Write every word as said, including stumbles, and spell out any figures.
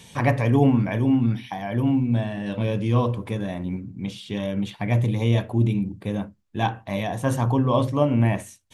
حاجات علوم علوم علوم آه، رياضيات وكده يعني، مش مش حاجات اللي هي كودينج وكده، لا هي اساسها كله اصلا ماس.